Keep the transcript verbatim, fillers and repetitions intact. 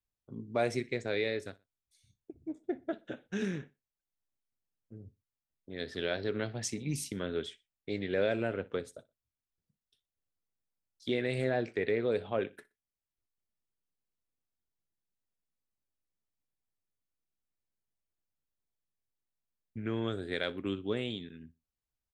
Va a decir que sabía esa. Mira, se le va a hacer una facilísima, socio. Y ni le voy a dar la respuesta. ¿Quién es el alter ego de Hulk? No, ese era Bruce Wayne.